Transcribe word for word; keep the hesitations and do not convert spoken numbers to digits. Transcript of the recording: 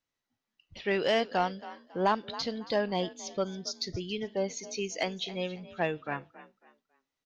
Through Ergon, Lambton donates funds to the university's engineering program.